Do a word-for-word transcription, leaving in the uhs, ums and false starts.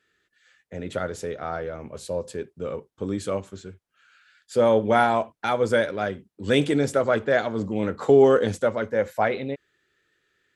And he tried to say I um, assaulted the police officer. So while I was at like Lincoln and stuff like that, I was going to court and stuff like that, fighting it.